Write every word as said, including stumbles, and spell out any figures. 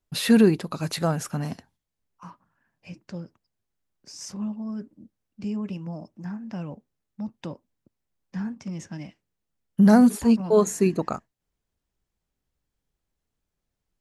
種類とかが違うんですかね。あ、えっと、それよりも、なんだろう。もっと、なんていうんですかね。うん、多分、軟水硬水とか。